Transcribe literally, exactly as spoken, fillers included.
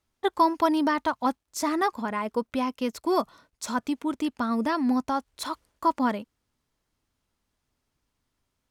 कम्पनीबाट अचानक हराएको प्याकेजको क्षतिपूर्ति पाउँदा म त छक्क परेँ।